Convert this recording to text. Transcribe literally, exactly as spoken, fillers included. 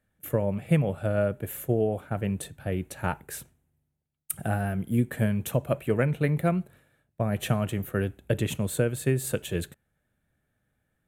from him or her before having to pay tax. Um, you can top up your rental income by charging for additional services such as